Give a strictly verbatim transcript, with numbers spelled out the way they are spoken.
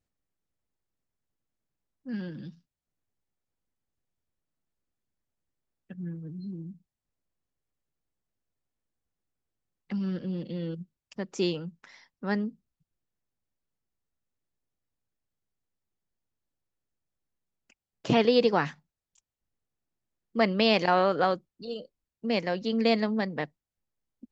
อืมอืมอืมอืมอืมก็จริงมันแครี่ดีกว่าเหมือนเมจเราเรายิ่งเมจเรายิ่งเล่นแล้วมันแบบ